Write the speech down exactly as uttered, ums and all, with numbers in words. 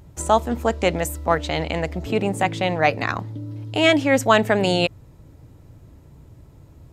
self-inflicted misfortune in the computing section right now. And here's one from the